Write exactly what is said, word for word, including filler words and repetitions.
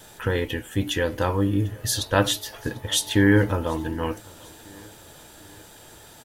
Crater Fitzgerald W is attached to the exterior along the north.